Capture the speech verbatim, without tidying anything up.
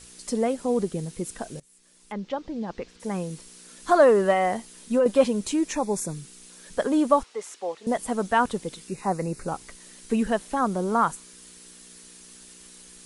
to lay hold again of his cutlass, and jumping up exclaimed, "Hullo there! You are getting too troublesome. But leave off this sport, and let's have a bout of it if you have any pluck, for you have found the last